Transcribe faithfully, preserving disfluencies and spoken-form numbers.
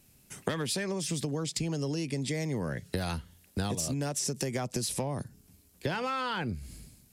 Remember, Saint Louis was the worst team in the league in January. Yeah. Now it's look. nuts that they got this far. Come on.